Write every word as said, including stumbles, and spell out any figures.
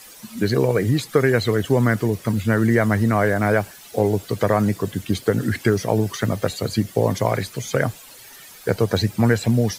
Ja silloin oli historia, se oli Suomeen tullut tämmöisenä ylijäämähinaajana ja ollut tota rannikkotykistön yhteysaluksena tässä Sipoon saaristossa ja, ja tota sit monessa muussa